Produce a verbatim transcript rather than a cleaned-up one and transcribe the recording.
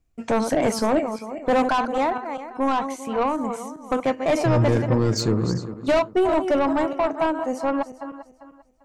Entonces, eso es. Pero cambiar con acciones. Porque eso es lo que... Yo opino que lo más importante son las